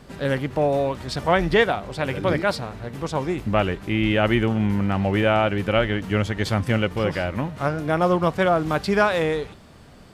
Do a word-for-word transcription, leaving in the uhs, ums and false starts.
El equipo que se juega en Jeddah, o sea, el equipo de casa, el equipo saudí. Vale, y ha habido una movida arbitral que yo no sé qué sanción le puede Uf, caer, ¿no? Han ganado uno cero al Machida. Eh,